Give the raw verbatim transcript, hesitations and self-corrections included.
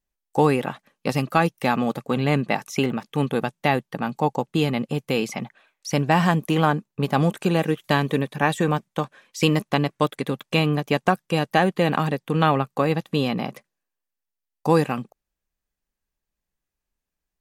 Koira ja sen kaikkea muuta kuin lempeät silmät tuntuivat täyttävän koko pienen eteisen, sen vähän tilan, mitä mutkille ryttääntynyt räsymatto, sinne tänne potkitut kengät ja takkeja täyteen ahdettu naulakko eivät vieneet. Koiran